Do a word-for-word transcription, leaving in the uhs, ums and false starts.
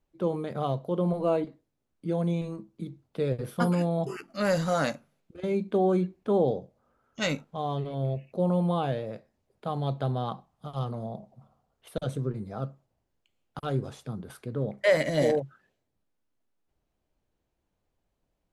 とめ、あ、子供がよにんいて、そあ、のはいはい。姪と甥と、はい。あの、この前、たまたま、あの、久しぶりに会、会いはしたんですけど、ええ、ええ。こう、